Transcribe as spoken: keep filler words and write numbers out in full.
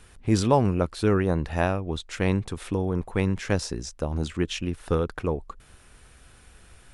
His long, luxuriant hair was trained to flow in quaint tresses down his richly furred cloak.